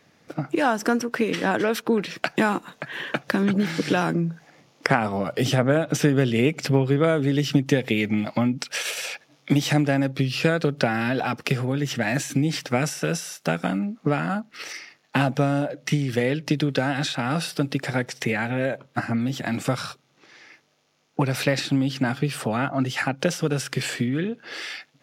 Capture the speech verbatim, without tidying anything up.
Ja, ist ganz okay. Ja, läuft gut. Ja, kann mich nicht beklagen. Caro, ich habe so überlegt, worüber will ich mit dir reden? Und mich haben deine Bücher total abgeholt. Ich weiß nicht, was es daran war, aber die Welt, die du da erschaffst und die Charaktere haben mich einfach oder flashen mich nach wie vor. Und ich hatte so das Gefühl,